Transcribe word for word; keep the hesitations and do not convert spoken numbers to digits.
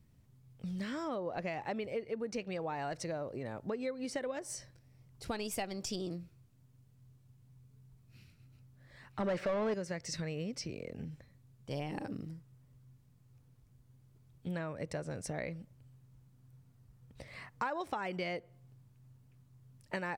No. Okay. I mean, it, it would take me a while. I have to go, you know. What year you said it was? twenty seventeen. Oh, my phone only goes back to twenty eighteen. Damn. No, it doesn't. Sorry. I will find it. And I,